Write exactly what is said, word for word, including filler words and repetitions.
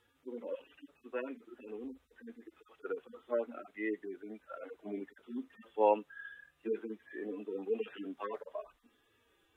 um ausgestattet zu sein. Das ist eine hundertprozentige Tochter der Volkswagen A G. Wir sind eine Kommunikationsplattform. Wir sind in unserem wunderschönen Park auf